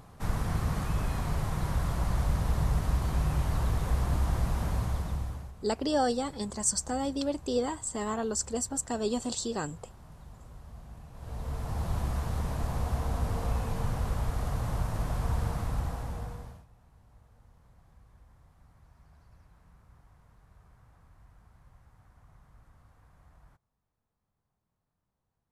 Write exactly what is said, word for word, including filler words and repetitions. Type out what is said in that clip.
La criolla, entre asustada y divertida, se agarra a los crespos cabellos del gigante.